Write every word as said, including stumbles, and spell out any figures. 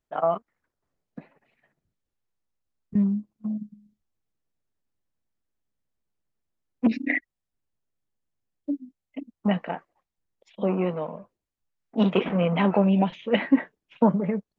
đó. Ừm, ừm.なんか、そういうのいいですね、和みます。そういう